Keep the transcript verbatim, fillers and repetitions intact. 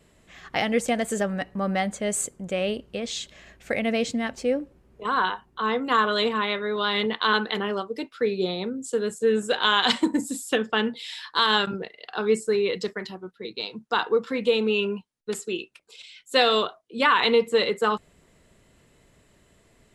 I understand this is a m- momentous day-ish for Innovation Map two. Yeah, I'm Natalie. Hi, everyone. Um, and I love a good pregame. So this is uh, this is so fun. Um, obviously, a different type of pregame, but we're pregaming this week. So yeah, and it's a it's all.